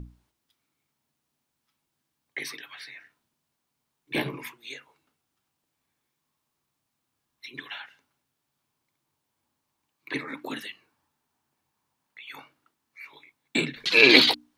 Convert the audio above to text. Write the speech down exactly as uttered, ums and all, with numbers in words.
¿Qué se le va a hacer? Ya no lo subieron. Sin llorar. Pero recuerden que yo soy el...